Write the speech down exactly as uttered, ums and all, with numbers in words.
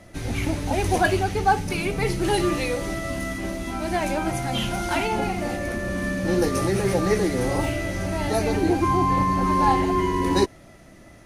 अरे बहुत दिनों के बाद पेड़ पे झूला झूल रही हो, मजा आ गया बचपन में। अरे नहीं लगेगा नहीं लगेगा नहीं लगेगा क्या करूँगी।